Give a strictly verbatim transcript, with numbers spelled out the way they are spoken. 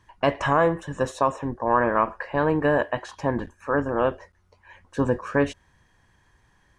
At times, the southern border of Kalinga extended further up to the Krishna.